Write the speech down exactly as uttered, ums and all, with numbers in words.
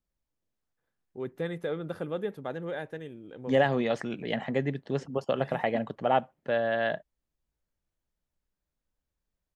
والتاني تقريبا دخل فاديانت وبعدين وقع تاني يا الامارات. لهوي، اصل يعني الحاجات دي بتوصل. بص اقول لك على حاجه، انا كنت بلعب آه،